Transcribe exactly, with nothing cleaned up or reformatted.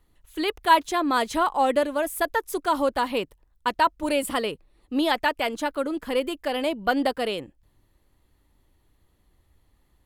फ्लिपकार्टच्या माझ्या ऑर्डरवर सतत चुका होत आहेत. आता पुरे झाले, मी आता त्यांच्याकडून खरेदी करणे बंद करेन.